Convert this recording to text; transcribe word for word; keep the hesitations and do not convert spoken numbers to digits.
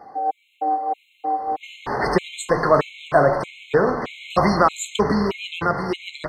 Chtějte kvalita elektřil a vývá dobí nabíjí